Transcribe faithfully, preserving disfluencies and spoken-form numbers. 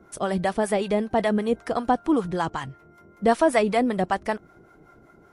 oleh Dafa Zaidan pada menit ke empat puluh delapan. Dafa Zaidan mendapatkan